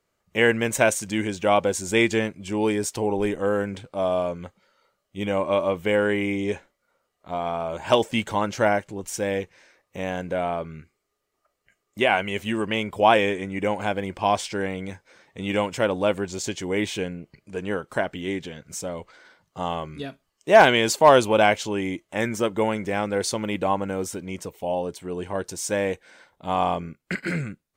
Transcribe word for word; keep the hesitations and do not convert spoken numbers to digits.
Aaron Mintz has to do his job as his agent. Julius totally earned, um, you know, a, a very uh, healthy contract, let's say. And, um, yeah, I mean, if you remain quiet and you don't have any posturing and you don't try to leverage the situation, then you're a crappy agent. So, um, yeah. Yeah, I mean, as far as what actually ends up going down, there's so many dominoes that need to fall. It's really hard to say. Um,